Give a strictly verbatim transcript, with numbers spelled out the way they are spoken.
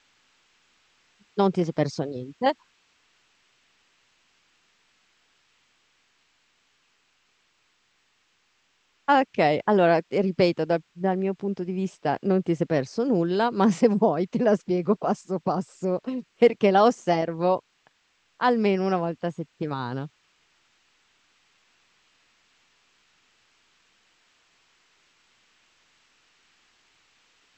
Non ti sei perso niente. Okay, allora ti ripeto, dal dal mio punto di vista non ti sei perso nulla, ma se vuoi te la spiego passo passo perché la osservo almeno una volta a settimana.